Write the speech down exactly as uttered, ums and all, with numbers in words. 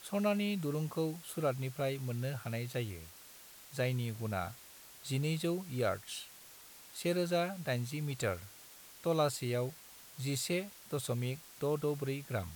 सनानि दुरुंखौ सूरतनिफ्राय मोननो हानाय जायो, जायनि गुना जिनैजौ यार्दस (से रोजा दाइनजि मिटार) तलासेयाव जिसे दशमिक द' द' ब्रै ग्राम।